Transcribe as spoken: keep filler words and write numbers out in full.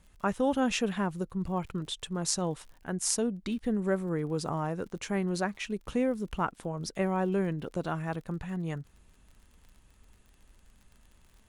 I thought I should have the compartment to myself, and so deep in reverie was I that the train was actually clear of the platforms ere I learned that I had a companion.